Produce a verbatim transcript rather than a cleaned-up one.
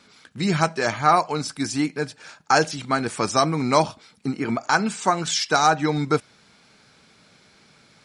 Wie hat der Herr uns gesegnet, als sich meine Versammlung noch in ihrem Anfangsstadium befand.